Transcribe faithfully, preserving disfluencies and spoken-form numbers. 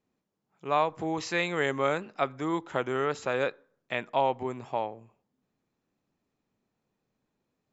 Lau Poo Seng Raymond Abdul Kadir Syed and Aw Boon Haw